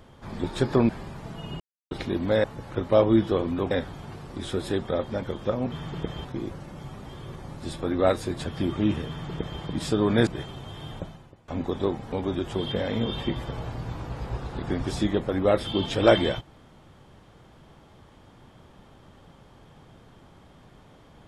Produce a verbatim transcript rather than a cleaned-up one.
चित्र, इसलिए मैं कृपा हुई तो हम लोग ईश्वर से प्रार्थना करता हूं कि जिस परिवार से क्षति हुई है ईश्वर उन्हें दे। हमको तो हमको जो चोटें आई हैं वो ठीक है, लेकिन किसी के परिवार से कोई चला गया